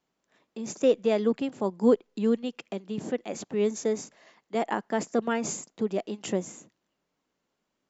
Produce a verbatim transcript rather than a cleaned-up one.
instead they are looking for good unique and different experiences that are customised to their interests